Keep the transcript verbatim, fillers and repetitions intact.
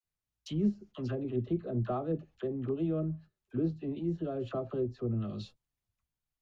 Dies und seine Kritik an David Ben-Gurion löste in Israel scharfe Reaktionen aus.